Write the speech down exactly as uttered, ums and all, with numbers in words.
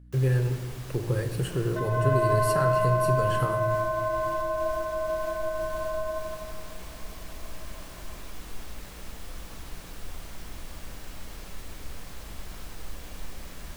这边不会，就是我们这里的夏天基本上